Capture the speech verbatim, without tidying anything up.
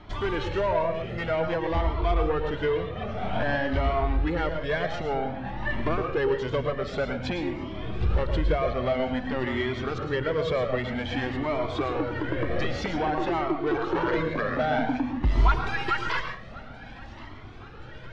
Finish strong. You know, we have a lot of, a lot of work to do, and um, we have the actual birthday, which is November seventeenth of two thousand eleven, we'll be thirty years, so that's going to be another celebration this year as well. So, D C, watch out, we're crazy back.